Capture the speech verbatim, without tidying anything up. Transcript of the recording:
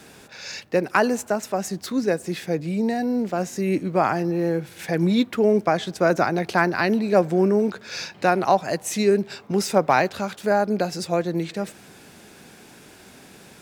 Denn alles das, was Sie zusätzlich verdienen, was Sie über eine Vermietung beispielsweise einer kleinen Einliegerwohnung dann auch erzielen, muss verbeitragt werden. Das ist heute nicht der Fall.